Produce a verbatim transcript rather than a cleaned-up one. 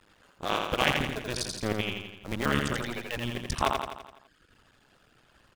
Uh, but I think that this is going to be, I mean, you're entering an even tougher